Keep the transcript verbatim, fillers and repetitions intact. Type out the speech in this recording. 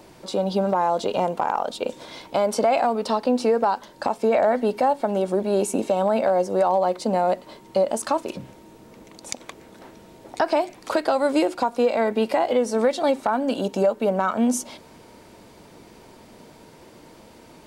in human biology and biology. And today I will be talking to you about Coffea arabica from the Rubiaceae family, or as we all like to know it, it as coffee. So. Okay, quick overview of Coffea arabica. It is originally from the Ethiopian mountains.